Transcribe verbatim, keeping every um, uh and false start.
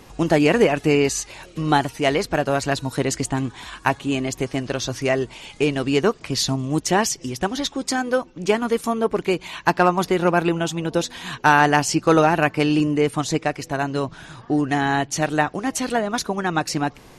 Un taller de artes marciales para todas las mujeres que están aquí en este centro social en Oviedo, que son muchas, y estamos escuchando, ya no de fondo porque acabamos de robarle unos minutos a la psicóloga Raquel Linde Fonseca, que está dando una charla, una charla además con una máxima.